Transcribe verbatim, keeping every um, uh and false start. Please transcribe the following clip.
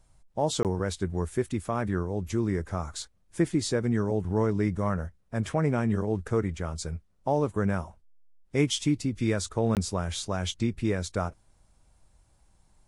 Also arrested were fifty-five-year-old Julia Cox, fifty-seven-year-old Roy Lee Garner, and twenty-nine-year-old Cody Johnson, all of Grinnell. H T T P S colon slash slash D P S dot